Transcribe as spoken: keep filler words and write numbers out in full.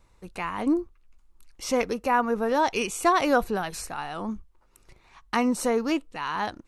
began. So it began with a lot, it started off lifestyle. And so with that,